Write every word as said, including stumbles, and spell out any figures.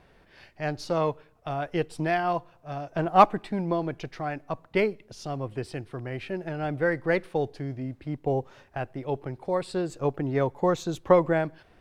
And so uh, it's now uh, an opportune moment to try and update some of this information. And I'm very grateful to the people at the Open Courses, Open Yale Courses program,